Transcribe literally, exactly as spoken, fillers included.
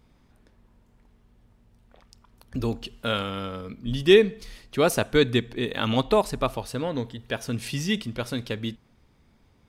Donc, euh, l'idée, tu vois, ça peut être des, un mentor, c'est pas forcément donc une personne physique, une personne qui habite